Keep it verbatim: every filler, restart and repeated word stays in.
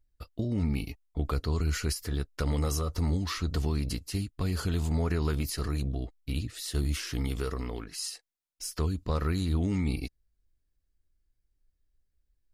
Уми, у которой шесть лет тому назад муж и двое детей поехали в море ловить рыбу и все еще не вернулись. С той поры Уми